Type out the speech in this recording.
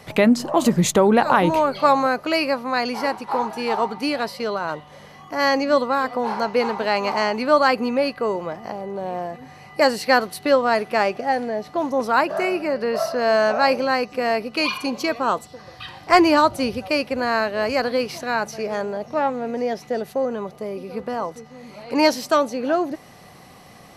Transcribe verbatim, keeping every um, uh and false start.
Gekend als de gestolen eik. Vanmorgen kwam een collega van mij, Lisette, die komt hier op het dierasiel aan. En die wilde waakhond naar binnen brengen en die wilde eigenlijk niet meekomen. En uh, ja, dus ze gaat op de speelweide kijken en uh, ze komt onze eik tegen. Dus uh, wij gelijk uh, gekeken of hij een chip had. En die had hij, gekeken naar uh, ja, de registratie en uh, kwamen we meneer zijn telefoonnummer tegen, gebeld. In eerste instantie geloofde